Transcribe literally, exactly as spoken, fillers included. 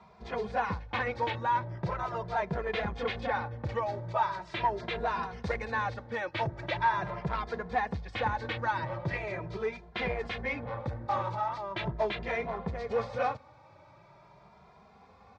Chose I, I ain't gon' lie, what I look like, turn it down, choke chai. Drove by, smoke the lie, recognize a pimp, open your eyes, hop in the passenger side of the ride. Damn, bleak, can't speak, uh-huh, okay, okay, what's up?